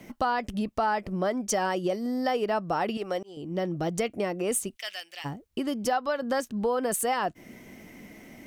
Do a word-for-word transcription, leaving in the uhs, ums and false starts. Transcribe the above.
Pot ಗಿಪಾಟ್ ಮಂಚ ಎಲ್ಲಾ ಇರ ಬಾಡ್ಗಿ ಮನಿ ನನ್ ಬಜೆಟ್ನ್ಯಾಗೆ ಸಿಕ್ಕದಂದ್ರ ಇದು ಜಬರ್ದಸ್ತ್ ಬೋನಸ್ಸೇ ಆತ್.